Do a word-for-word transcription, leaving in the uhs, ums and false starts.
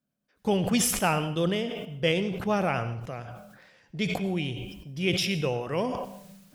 conquistandone ben quaranta, di cui dieci d'oro,